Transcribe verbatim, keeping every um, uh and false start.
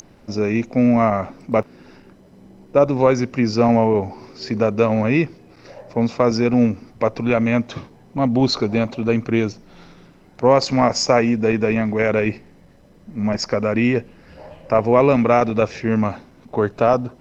aí com a dado voz e prisão ao cidadão aí, fomos fazer um patrulhamento, uma busca dentro da empresa, próximo à saída aí da Anhanguera aí, uma escadaria, estava o alambrado da firma cortado.